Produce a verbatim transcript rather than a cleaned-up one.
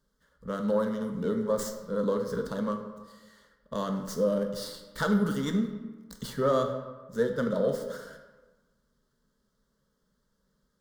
oder neun Minuten irgendwas äh, läuft jetzt der Timer. Und äh, ich kann gut reden, ich höre selten damit auf.